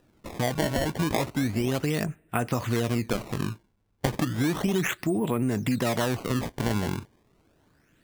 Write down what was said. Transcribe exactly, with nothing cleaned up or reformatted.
Vorbereitung auf die Serie als auch währenddessen. Es gibt so viele Spuren, die daraus entspringen.